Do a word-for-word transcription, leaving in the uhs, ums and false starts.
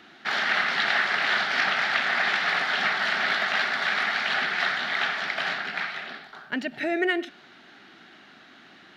And a permanent